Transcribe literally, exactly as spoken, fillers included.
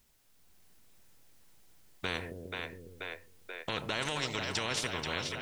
네, 네, 네, 네. 어, 날 먹인 걸 인정하시는 건가요?